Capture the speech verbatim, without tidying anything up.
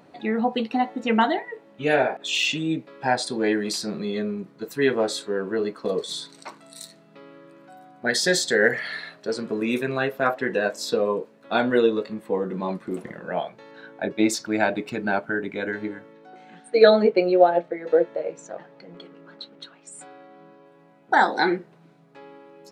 You're hoping to connect with your mother? Yeah, she passed away recently and the three of us were really close. My sister doesn't believe in life after death, so I'm really looking forward to Mom proving her wrong. I basically had to kidnap her to get her here. It's the only thing you wanted for your birthday, so it didn't give me much of a choice. Well, um,